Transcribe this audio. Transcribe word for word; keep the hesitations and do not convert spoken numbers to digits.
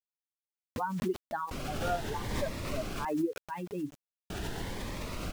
One click down, error lasted for five years, five days.